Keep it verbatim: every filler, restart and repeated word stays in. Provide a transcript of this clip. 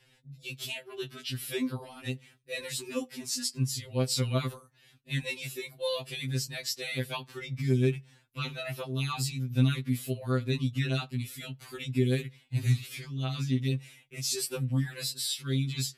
you can't really put your finger on it, and there's no consistency whatsoever. And then you think, well, okay, this next day I felt pretty good, but then I felt lousy the night before. Then you get up and you feel pretty good, and then you feel lousy again. It's just the weirdest, strangest,